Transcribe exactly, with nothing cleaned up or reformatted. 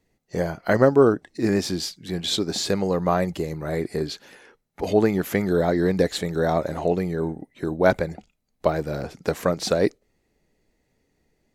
Yeah. I remember, this is, you know, just sort of the similar mind game, right? Is holding your finger out, your index finger out, and holding your, your weapon by the, the front sight.